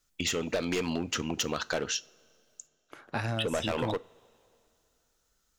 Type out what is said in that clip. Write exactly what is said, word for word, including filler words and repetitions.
y son también mucho, mucho más caros. Ah, mucho más, sí, a lo mejor.